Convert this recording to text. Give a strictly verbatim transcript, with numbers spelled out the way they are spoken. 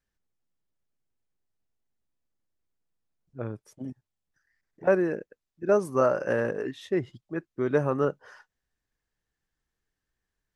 Evet. Yani biraz da e, şey Hikmet böyle hani